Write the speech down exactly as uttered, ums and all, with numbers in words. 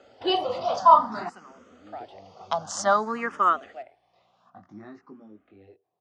And so will your father.